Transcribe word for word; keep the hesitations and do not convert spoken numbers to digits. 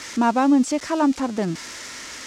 माबा मोनसे खालामथारदों।